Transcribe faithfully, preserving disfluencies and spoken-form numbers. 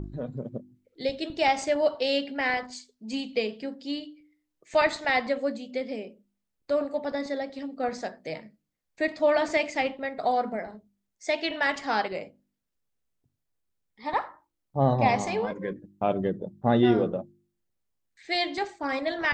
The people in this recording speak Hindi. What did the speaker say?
लेकिन कैसे वो एक मैच जीते, क्योंकि फर्स्ट मैच जब वो जीते थे तो उनको पता चला कि हम कर सकते हैं। फिर थोड़ा सा एक्साइटमेंट और बढ़ा, सेकंड मैच हार गए, है ना? हाँ हाँ कैसे हाँ, ही हुआ हार था। गए थे, हार गए थे, हाँ यही हुआ हाँ, था। फिर जब फाइनल